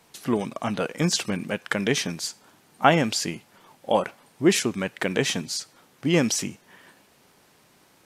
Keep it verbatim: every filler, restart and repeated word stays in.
flown under instrument met conditions I M C or visual met conditions V M C